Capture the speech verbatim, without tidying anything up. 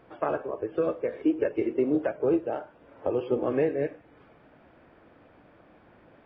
עשה לכם הבשור, כחיתי, תראיתם את הקויזה, אבל שלמה המלך